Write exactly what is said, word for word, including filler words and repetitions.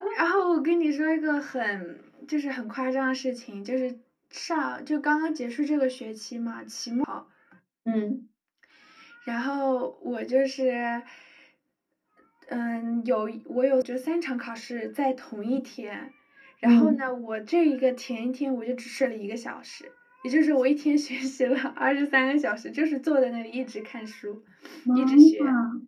然后我跟你说一个很就是很夸张的事情，就是上就刚刚结束这个学期嘛，期末考，嗯，然后我就是，嗯，有我有就三场考试在同一天，然后呢，我这一个前一天我就只睡了一个小时，也就是我一天学习了二十三个小时，就是坐在那里一直看书，一直学。